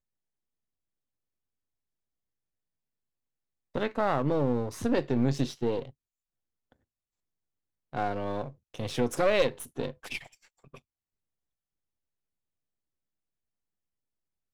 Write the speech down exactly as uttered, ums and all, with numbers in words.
それか、もうすべて無視して、あの、研修お疲れっつって、